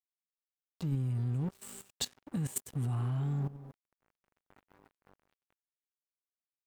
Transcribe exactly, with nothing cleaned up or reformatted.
Die Luft ist warm.